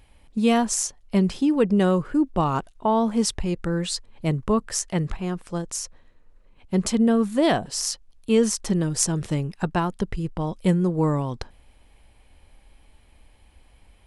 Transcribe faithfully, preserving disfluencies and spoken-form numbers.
Yes, and he would know who bought all his papers and books and pamphlets. And to know this is to know something about the people in the world.